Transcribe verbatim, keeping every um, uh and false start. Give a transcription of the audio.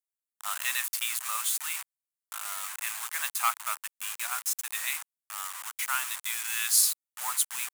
uh, N F Ts mostly, um, and we're going to talk about the DeGods today. Um, we're trying to do this once a week